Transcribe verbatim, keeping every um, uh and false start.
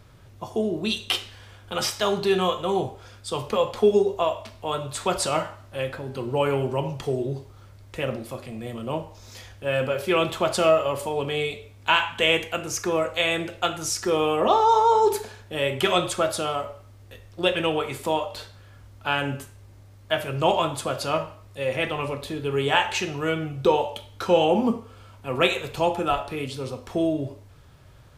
A whole week, and I still do not know. So I've put a poll up on Twitter uh, called the Royal Rum Poll. Terrible fucking name, I know. Uh, but if you're on Twitter or follow me at dead underscore end underscore old, uh, get on Twitter, let me know what you thought. And if you're not on Twitter, uh, head on over to the reaction room dot com, and right at the top of that page there's a poll